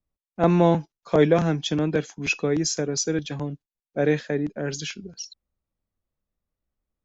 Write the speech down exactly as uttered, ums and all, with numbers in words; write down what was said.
اما کایلا همچنان در فروشگاههای سراسر جهان برای خرید عرضه شده است.